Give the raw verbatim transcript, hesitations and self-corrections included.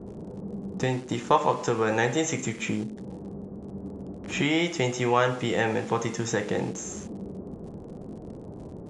twenty-fourth October nineteen sixty-three, three twenty-one p m and forty-two seconds.